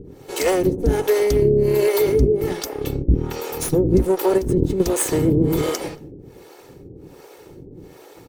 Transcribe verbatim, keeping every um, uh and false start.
Quero saber se eu vivo por existir você.